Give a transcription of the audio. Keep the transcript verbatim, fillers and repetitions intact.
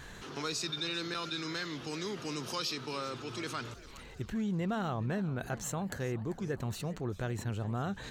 On va essayer de donner le meilleur de nous-mêmes pour nous, pour nos proches et pour, pour tous les fans. Et puis Neymar, même absent, crée beaucoup d'attention pour le Paris Saint-Germain.